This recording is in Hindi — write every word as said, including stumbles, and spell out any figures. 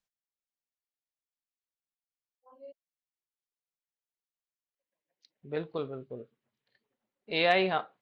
बिल्कुल बिल्कुल। एआई, हाँ।